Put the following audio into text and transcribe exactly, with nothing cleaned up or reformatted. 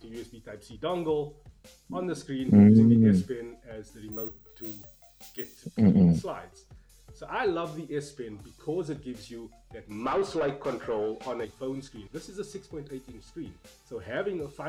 the U S B Type-C dongle on the screen mm. using the S Pen as the remote to get to mm-hmm. slides. So I love the S Pen because it gives you that mouse-like control on a phone screen. This is a six point eight inch screen, so having a five